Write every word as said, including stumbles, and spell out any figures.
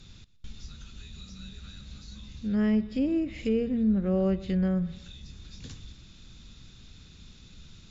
найди фильм родина